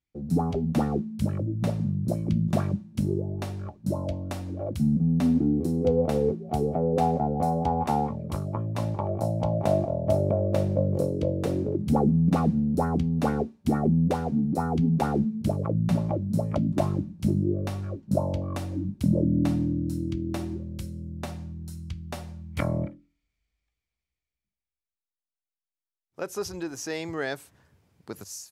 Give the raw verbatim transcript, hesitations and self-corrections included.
Let's listen to the same riff with a